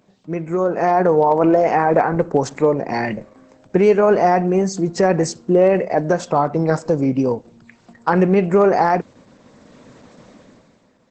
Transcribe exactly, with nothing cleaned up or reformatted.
mid-roll ad, overlay ad, and post-roll ad. Pre-roll ad means which are displayed at the starting of the video, and mid-roll ad